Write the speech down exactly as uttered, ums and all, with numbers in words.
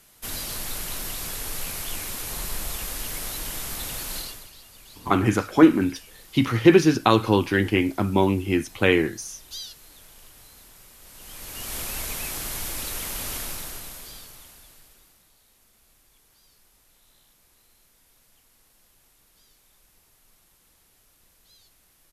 On his appointment, he prohibited alcohol drinking among his players.